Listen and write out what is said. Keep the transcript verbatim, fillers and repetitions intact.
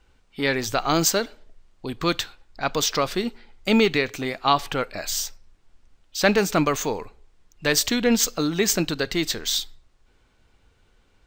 Here is the answer. We put apostrophe immediately after S. Sentence number four. The students listen to the teachers.